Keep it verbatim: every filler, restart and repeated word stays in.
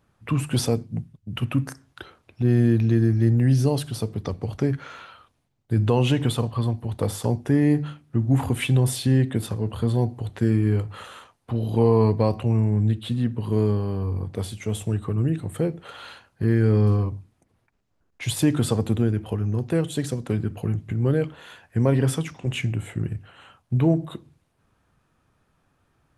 tout ce que ça, tout- toutes les, les- les nuisances que ça peut t'apporter, les dangers que ça représente pour ta santé, le gouffre financier que ça représente pour tes, pour euh, bah, ton équilibre, euh, ta situation économique en fait. Et euh, tu sais que ça va te donner des problèmes dentaires, tu sais que ça va te donner des problèmes pulmonaires, et malgré ça, tu continues de fumer. Donc,